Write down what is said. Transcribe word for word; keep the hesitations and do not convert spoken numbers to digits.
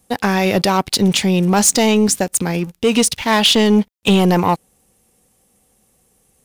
I adopt and train Mustangs. That's my biggest passion. And I'm also